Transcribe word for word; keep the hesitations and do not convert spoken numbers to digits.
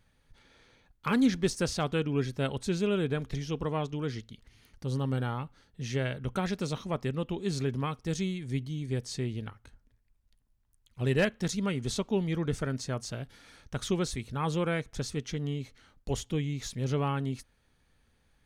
Aniž byste se, a to je důležité, odcizili lidem, kteří jsou pro vás důležití. To znamená, že dokážete zachovat jednotu i s lidma, kteří vidí věci jinak. A lidé, kteří mají vysokou míru diferenciace, tak jsou ve svých názorech, přesvědčeních, postojích, směřováních